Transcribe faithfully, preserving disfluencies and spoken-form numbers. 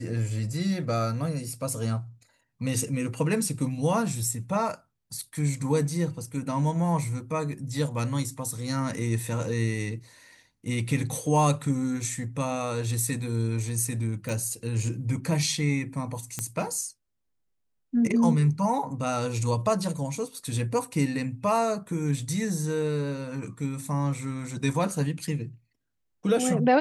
J'ai dit, bah non, il se passe rien. Mais, c'est- mais le problème, c'est que moi, je sais pas ce que je dois dire. Parce que d'un moment, je veux pas dire, bah non, il se passe rien et faire, et, et qu'elle croit que je suis pas, j'essaie de, j'essaie de casse, euh, je- de cacher peu importe ce qui se passe. Et en Mhm. même temps, bah, je dois pas dire grand-chose parce que j'ai peur qu'elle aime pas que je dise, euh, que, enfin, je, je dévoile sa vie privée. Du coup, là, je suis Ouais, un bah